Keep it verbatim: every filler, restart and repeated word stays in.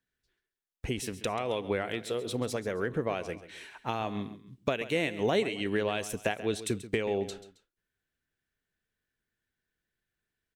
piece of dialogue where it's, it's almost like they were improvising. Um, but again, later you realise that that was to build